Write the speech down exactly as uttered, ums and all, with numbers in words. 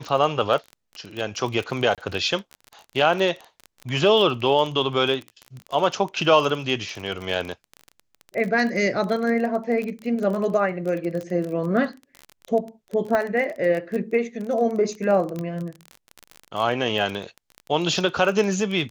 falan da var. Yani çok yakın bir arkadaşım. Yani güzel olur Doğu Anadolu böyle ama çok kilo alırım diye düşünüyorum yani. E ben e, Adana ile Hatay'a gittiğim zaman o da aynı bölgede sayılır onlar. Top, totalde e, kırk beş günde on beş kilo aldım yani. Aynen yani. Onun dışında Karadeniz'de bir